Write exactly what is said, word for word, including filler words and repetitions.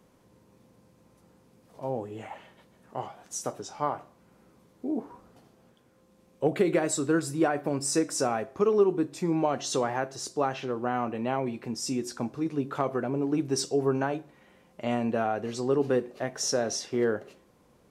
Oh yeah. Oh, that stuff is hot. Ooh. Okay guys, so there's the iPhone six. I put a little bit too much, so I had to splash it around, and now you can see it's completely covered. I'm going to leave this overnight, and uh, there's a little bit excess here.